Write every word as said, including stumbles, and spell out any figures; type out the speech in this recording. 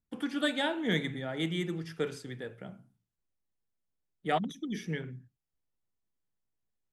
Tutucu da gelmiyor gibi ya. Yedi yedi buçuk arası bir deprem. Yanlış mı düşünüyorum?